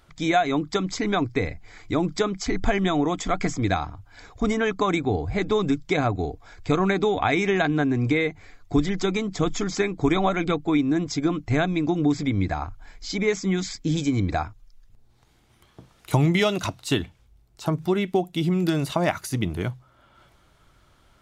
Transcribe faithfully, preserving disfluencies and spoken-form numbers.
기아 영 점 칠 명대 영 점 칠팔 명으로 추락했습니다. 혼인을 꺼리고 해도 늦게 하고 결혼해도 아이를 안 낳는 게 고질적인 저출생 고령화를 겪고 있는 지금 대한민국 모습입니다. 씨비에스 뉴스 이희진입니다. 경비원 갑질, 참 뿌리 뽑기 힘든 사회 악습인데요.